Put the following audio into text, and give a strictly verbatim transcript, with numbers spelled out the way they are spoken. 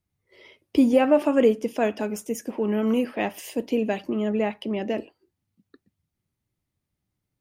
Pia var favorit i företagets diskussioner om ny chef för tillverkningen av läkemedel.